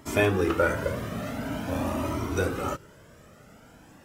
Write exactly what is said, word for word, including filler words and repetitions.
family backup uh, that uh,